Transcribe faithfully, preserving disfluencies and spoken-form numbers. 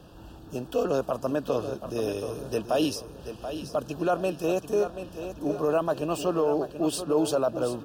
en todos los departamentos de, del país, particularmente este, un programa que no solo us, lo usa la,